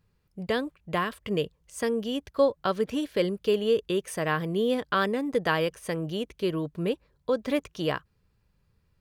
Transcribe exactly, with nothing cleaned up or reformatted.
डंक डैफ्ट ने संगीत को अवधी फ़िल्म के लिए एक सराहनीय आनंददायक संगीत के रूप में उद्धृत किया।